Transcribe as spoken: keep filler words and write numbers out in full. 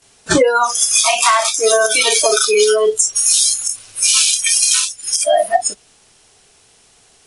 to. I had to. He was so cute. So I had to.